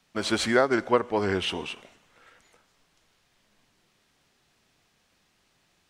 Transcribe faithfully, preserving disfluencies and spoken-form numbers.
necesidad del cuerpo de Jesús.